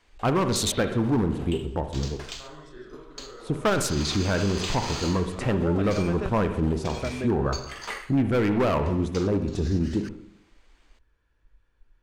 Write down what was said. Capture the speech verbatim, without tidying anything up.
I rather suspect a woman to be at the bottom of it. Sir Francis, who had in his pocket a most tender and loving reply from Miss Altifiora, knew very well who was the lady to whom Dick